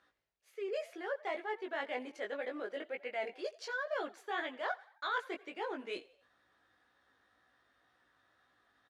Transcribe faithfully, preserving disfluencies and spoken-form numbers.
సిరీస్లో తర్వాతి భాగాన్ని చదవడం మొదలుపెట్టడానికి చాలా ఉత్సాహంగా, ఆసక్తిగా ఉంది.